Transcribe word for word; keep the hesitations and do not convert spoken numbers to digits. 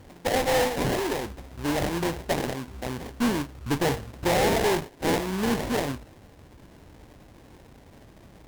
then I needed we understand and see, because God is omniscient.